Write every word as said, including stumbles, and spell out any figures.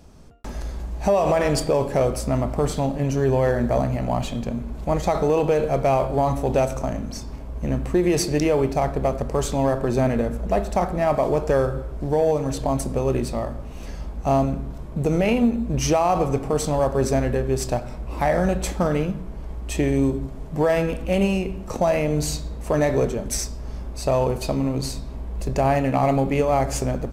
Hello, my name is Bill Coates and I'm a personal injury lawyer in Bellingham, Washington. I want to talk a little bit about wrongful death claims. In a previous video we talked about the personal representative. I'd like to talk now about what their role and responsibilities are. Um, the main job of the personal representative is to hire an attorney to bring any claims for negligence. So if someone was to die in an automobile accident, the